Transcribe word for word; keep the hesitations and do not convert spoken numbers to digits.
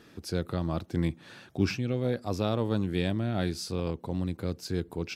Kuciaka a Martiny Kušnírovej a zároveň vieme aj z komunikácie Kočnera